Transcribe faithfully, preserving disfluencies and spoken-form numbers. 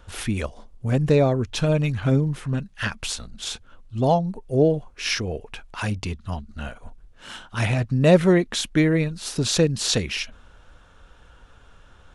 feel when they are returning home from an absence, long or short, I did not know. I had never experienced the sensation.